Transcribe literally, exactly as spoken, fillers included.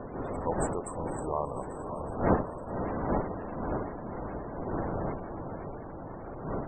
Hauptstadt von Guyana.